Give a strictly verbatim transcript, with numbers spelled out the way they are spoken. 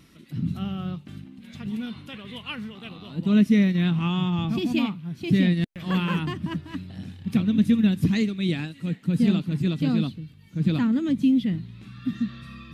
呃，差您的代表作二十首代表作。多了，谢谢您，好好，谢谢，谢谢您，哇，长那么精神，才艺都没演，可可惜了，可惜了，可惜了，可惜了，长那么精神。